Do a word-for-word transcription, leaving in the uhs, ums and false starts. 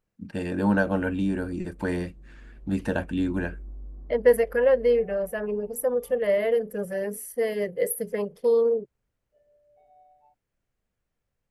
de, de una con los libros y después viste las películas. Empecé con los libros, a mí me gusta mucho leer, entonces eh, Stephen King